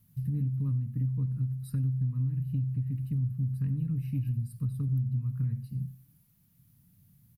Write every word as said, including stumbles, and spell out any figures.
осуществляли плавный переход от абсолютной монархии к эффективно функционирующей жизнеспособной демократии.